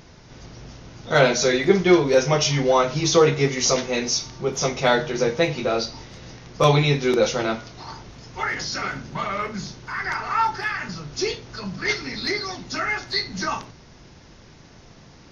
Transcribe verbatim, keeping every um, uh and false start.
Alright, so you can do as much as you want. He sort of gives you some hints with some characters. I think he does. But we need to do this right now. What are you saying, Bubs? I got all kinds of cheap, completely legal, touristy junk.